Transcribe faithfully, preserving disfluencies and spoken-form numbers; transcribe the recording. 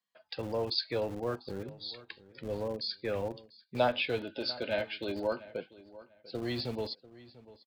to low-skilled workers, to the low-skilled. Not sure that this could actually work, but it's a reasonable